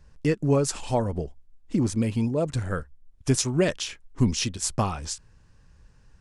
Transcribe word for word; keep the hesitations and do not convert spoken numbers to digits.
It was horrible. He was making love to her, this wretch whom she despised.